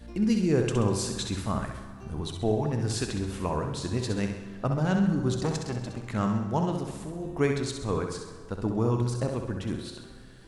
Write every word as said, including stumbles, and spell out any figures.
In the year twelve sixty-five, there was born in the city of Florence in Italy a man who was destined to become one of the four greatest poets that the world has ever produced.